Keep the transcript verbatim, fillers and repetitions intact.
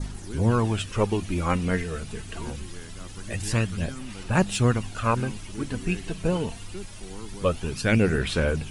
Nora was troubled beyond measure at their tone, and said that that sort of comment would defeat the bill. But the senator said,